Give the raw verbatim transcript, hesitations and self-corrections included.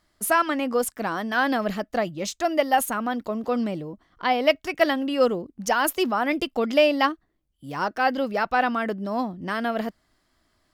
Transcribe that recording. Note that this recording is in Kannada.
ಹೊಸ ಮನೆಗೋಸ್ಕರ ನಾನ್ ಅವ್ರ್ ಹತ್ರ ಎಷ್ಟೊಂದೆಲ್ಲ ಸಾಮಾನ್ ಕೊಂಡ್ಕೊಂಡ್ಮೇಲೂ ಆ ಎಲೆಕ್ಟ್ರಿಕಲ್ ಅಂಗ್ಡಿಯೋರು ಜಾಸ್ತಿ ವಾರಂಟಿ ಕೊಡ್ಲೇ ಇಲ್ಲ. ಯಾಕಾದ್ರೂ ವ್ಯಾಪಾರ ಮಾಡುದ್ನೋ ನಾನವ್ರ್ ಹತ್ರ